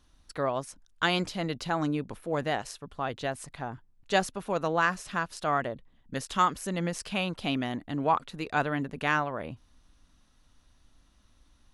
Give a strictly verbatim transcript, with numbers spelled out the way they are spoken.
girls. I intended telling you before this," replied Jessica. Just before the last half started, Miss Thompson and Miss Kane came in and walked to the other end of the gallery.